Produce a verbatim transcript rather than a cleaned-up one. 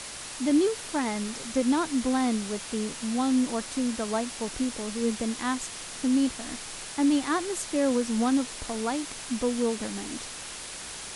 The new friend did not blend with the one or two delightful people who had been asked to meet her, and the atmosphere was one of polite bewilderment.